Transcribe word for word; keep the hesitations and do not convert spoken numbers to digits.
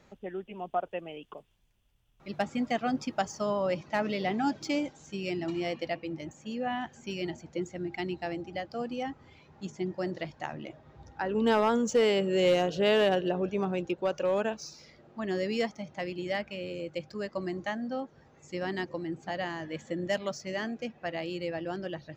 el último parte médico. El paciente Ronchi pasó estable la noche, sigue en la unidad de terapia intensiva, sigue en asistencia mecánica ventilatoria y se encuentra estable. ¿Algún avance desde ayer a las últimas veinticuatro horas? Bueno, debido a esta estabilidad que te estuve comentando, se van a comenzar a descender los sedantes para ir evaluando las